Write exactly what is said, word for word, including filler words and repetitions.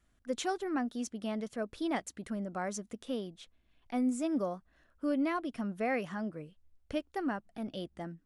The children monkeys began to throw peanuts between the bars of the cage, and Zingle, who had now become very hungry, picked them up and ate them.